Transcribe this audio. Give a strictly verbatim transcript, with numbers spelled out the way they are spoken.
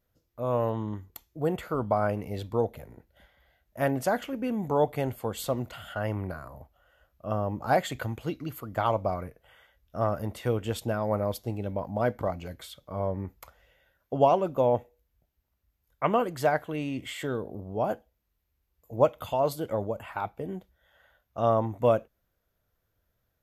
um, wind turbine is broken. And it's actually been broken for some time now. Um, I actually completely forgot about it uh, until just now when I was thinking about my projects. Um, a while ago, I'm not exactly sure what what caused it or what happened, um, but